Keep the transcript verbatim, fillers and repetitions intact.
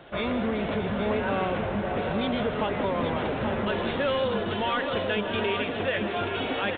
Angry to the point of we need to fight for our rights. Until March of nineteen eighty-six, I